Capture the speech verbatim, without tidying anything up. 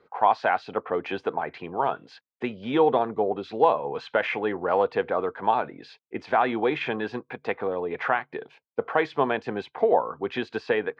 cross-asset approaches that my team runs. The yield on gold is low, especially relative to other commodities. Its valuation isn't particularly attractive. The price momentum is poor, which is to say that